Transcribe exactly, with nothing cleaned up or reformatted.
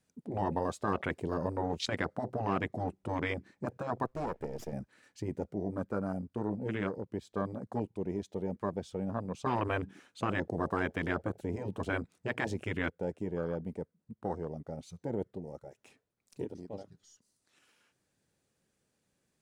luomalla Star Trekilla on ollut sekä populaarikulttuuriin että jopa tieteeseen. Siitä puhumme tänään Turun yliopiston kulttuurihistorian professorin Hannu Salmen, sarjakuvataiteilija Petri Hiltusen ja käsikirjoittaja ja kirjailija Mike Pohjolan kanssa. Tervetuloa kaikki. Kiitos. Kiitos.